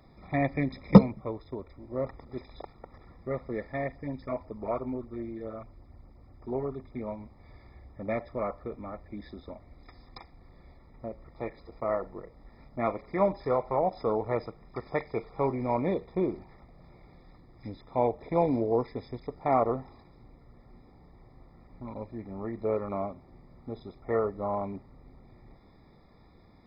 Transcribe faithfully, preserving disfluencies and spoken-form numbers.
half inch kiln post, so it's rough. It's roughly a half inch off the bottom of the uh, floor of the kiln, and that's what I put my pieces on. That protects the fire brick. Now the kiln shelf also has a protective coating on it too. It's called Kiln Wash. It's just a powder. I don't know if you can read that or not. This is Paragon